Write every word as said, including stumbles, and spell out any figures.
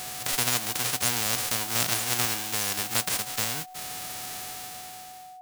بيلعب ماتشات تانية أصلا، لا أهله لل- للمكسب، فاهم؟